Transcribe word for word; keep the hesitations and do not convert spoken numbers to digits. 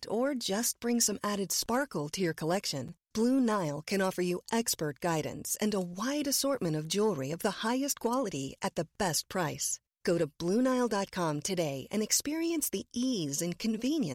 or just bring some added sparkle to your collection, Blue Nile can offer you expert guidance and a wide assortment of jewelry of the highest quality at the best price. Go to Blue Nile dot com today and experience the ease and convenience